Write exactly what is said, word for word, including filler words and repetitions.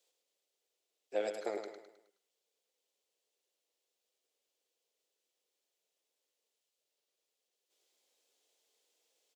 Evet kanka.